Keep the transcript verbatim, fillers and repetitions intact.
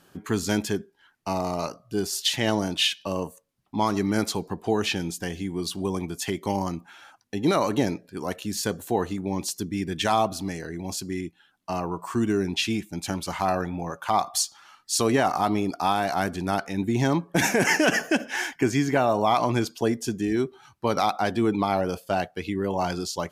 presented uh, this challenge of monumental proportions that he was willing to take on. And, you know, again, like he said before, he wants to be the jobs mayor. He wants to be a recruiter in chief in terms of hiring more cops. So, yeah, I mean, I, I do not envy him because he's got a lot on his plate to do. But I, I do admire the fact that he realizes, like,